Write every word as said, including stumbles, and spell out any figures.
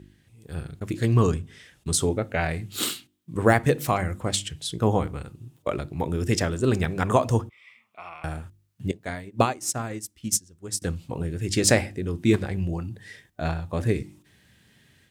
uh, các vị khách mời một số các cái rapid fire questions, những câu hỏi mà gọi là mọi người có thể trả lời rất là ngắn ngắn gọn thôi. Uh, những cái bite-sized pieces of wisdom mọi người có thể chia sẻ. Thì đầu tiên là anh muốn uh, có thể